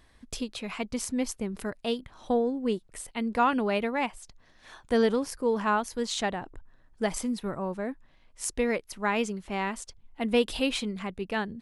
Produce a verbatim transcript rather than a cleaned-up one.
The teacher had dismissed them for eight whole weeks and gone away to rest. The little schoolhouse was shut up. Lessons were over, spirits rising fast, and vacation had begun.